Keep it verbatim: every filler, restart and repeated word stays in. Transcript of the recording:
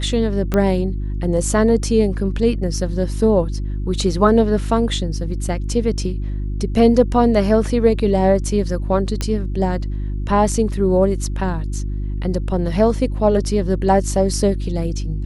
action of the brain and the sanity and completeness of the thought, which is one of the functions of its activity, depend upon the healthy regularity of the quantity of blood passing through all its parts, and upon the healthy quality of the blood so circulating.